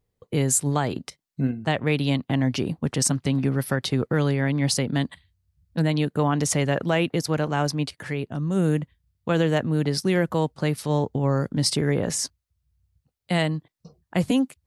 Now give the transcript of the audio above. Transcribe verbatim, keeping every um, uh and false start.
is light, mm. that radiant energy, which is something you refer to earlier in your statement. And then you go on to say that light is what allows me to create a mood, whether that mood is lyrical, playful, or mysterious. And I think